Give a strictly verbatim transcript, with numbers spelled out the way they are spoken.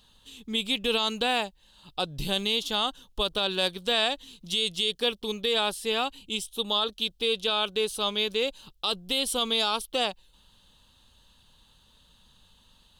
मिगी डरांदा ऐ। अध्ययनें शा पता लगदा ऐ जे जेकर तुं'दे आसेआ इस्तेमाल कीते जा`रदे समें दे अद्धें समें आस्तै